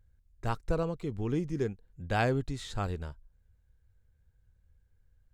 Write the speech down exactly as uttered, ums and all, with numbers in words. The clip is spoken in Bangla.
ডাক্তার আমাকে বলেই দিলেন ডায়াবেটিস সারে না।